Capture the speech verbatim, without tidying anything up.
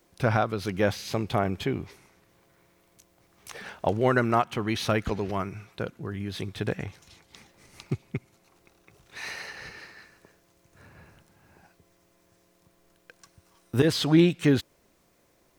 to have as a guest sometime too. I'll warn him not to recycle the one that we're using today. This week is